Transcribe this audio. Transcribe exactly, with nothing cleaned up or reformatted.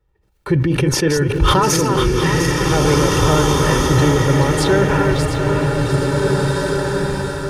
could be considered possibly having a pun to do with the monster.